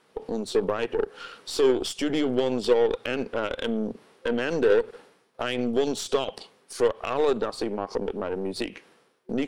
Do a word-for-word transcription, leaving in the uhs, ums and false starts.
und so weiter. So Studio One soll en, äh, im, am Ende ein One-Stop für alle, das ich mache mit meiner Musik. Nicht